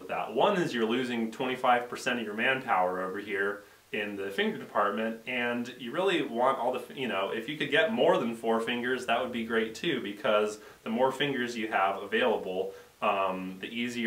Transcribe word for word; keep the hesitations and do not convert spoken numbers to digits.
that. One is you're losing twenty-five percent of your manpower over here in the finger department, and you really want all the, you know, if you could get more than four fingers, that would be great too, because the more fingers you have available, um, the easier